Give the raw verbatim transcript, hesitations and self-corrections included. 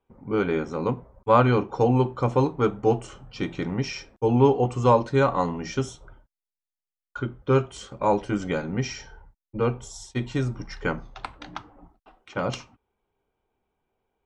Böyle yazalım. Varıyor kolluk, kafalık ve bot çekilmiş. Kolluğu otuz altıya almışız. kırk dört bin altı yüz gelmiş. dört sekiz buçuk em kar.